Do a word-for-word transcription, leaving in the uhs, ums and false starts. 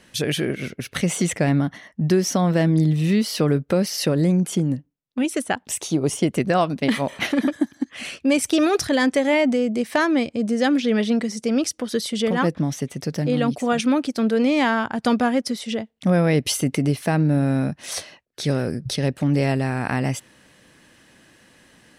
Je, je, je précise quand même, hein, deux cent vingt mille vues sur le post sur LinkedIn. Oui, c'est ça. Ce qui aussi est énorme, mais bon. Mais ce qui montre l'intérêt des, des femmes et, et des hommes, j'imagine que c'était mixte pour ce sujet-là. Complètement, c'était totalement mixte. Et l'encouragement mixte. Qu'ils t'ont donné à, à t'emparer de ce sujet. Oui, oui, et puis c'était des femmes euh, qui, qui répondaient à la, à la